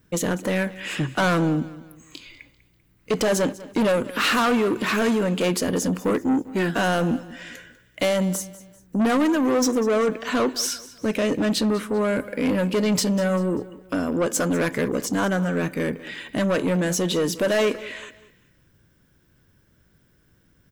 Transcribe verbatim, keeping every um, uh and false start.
is out there. Um, it doesn't, you know, how you how you engage that is important. Yeah. Um, and knowing the rules of the road helps. Like I mentioned before, you know, getting to know uh, what's on the record, what's not on the record, and what your message is. But I.